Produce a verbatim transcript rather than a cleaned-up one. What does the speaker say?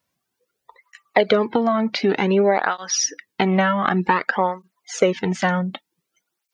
I don't belong to anywhere else, and now I'm back home, safe and sound.